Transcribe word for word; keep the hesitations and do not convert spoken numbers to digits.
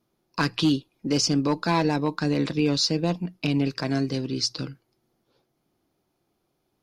Aquí, desemboca a la boca del río Severn en el Canal de Bristol.